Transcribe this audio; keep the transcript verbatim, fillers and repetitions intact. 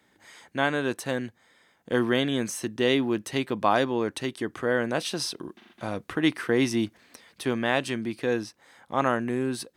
Nine out of ten Iranians today would take a Bible or take your prayer, and that's just uh, pretty crazy to imagine, because on our news